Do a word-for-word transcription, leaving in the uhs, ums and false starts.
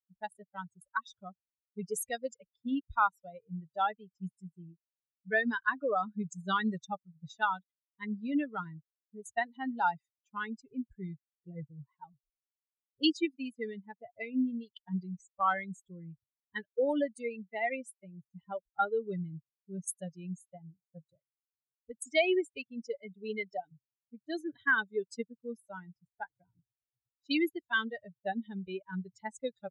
Professor Francis Ashcroft, who discovered a key pathway in the diabetes disease, Roma Aggarwal, who designed the top of the shard, and Una Ryan, who has spent her life trying to improve global health. Each of these women have their own unique and inspiring story, and all are doing various things to help other women who are studying STEM subjects. But today we're speaking to Edwina Dunn, who doesn't have your typical scientist background. She was the founder of dunnhumby and the Tesco Club